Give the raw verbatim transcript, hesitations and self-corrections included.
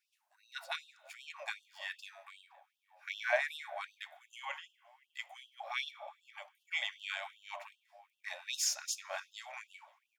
Fuyinga viyetenɗo hayariya wonde ko ñoli e ko yohayo ina kullimiyayo yoto e less asiman ƴewnuɗi